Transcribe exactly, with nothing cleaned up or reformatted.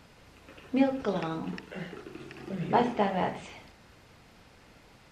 Milk clown. Basta grazie.